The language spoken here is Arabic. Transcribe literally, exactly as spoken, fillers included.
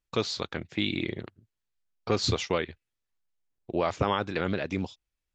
قصة، كان في قصة شوية. وأفلام عادل إمام القديمة